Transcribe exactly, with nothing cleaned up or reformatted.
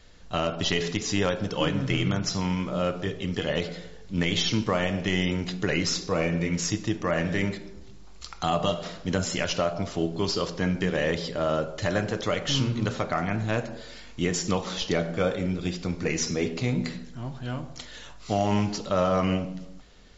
äh, beschäftigt sich halt mit allen mhm. Themen zum, äh, im Bereich Nation Branding, Place Branding, City Branding, aber mit einem sehr starken Fokus auf den Bereich äh, Talent Attraction mhm. in der Vergangenheit, jetzt noch stärker in Richtung Place Making. Auch, ja. Und ähm,